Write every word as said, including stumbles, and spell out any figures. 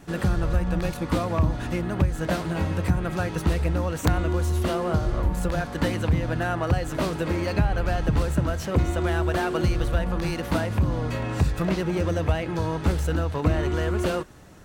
The kind of light that makes me grow old in the ways I don't know. The kind of light that's making all the silent voices flow up. So after days of hearing how my life's supposed to be, I gotta add the voice of my choice around what I believe is right for me to fight for. For me to be able to write more personal, poetic lyrics.